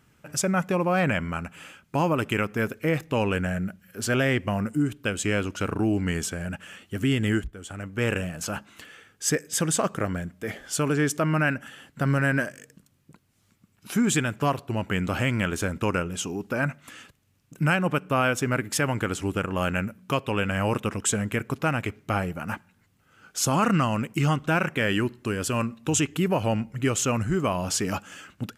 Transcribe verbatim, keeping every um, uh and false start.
Sen nähtiin olevan enemmän. Paavali kirjoitti, että ehtoollinen, se leipä on yhteys Jeesuksen ruumiiseen ja viini yhteys hänen vereensä. Se, se oli sakramentti. Se oli siis tämmöinen, tämmöinen fyysinen tarttumapinta hengelliseen todellisuuteen. Näin opettaa esimerkiksi evankelis-luterilainen, katolinen ja ortodoksinen kirkko tänäkin päivänä. Saarna on ihan tärkeä juttu ja se on tosi kiva, jos se on hyvä asia, mutta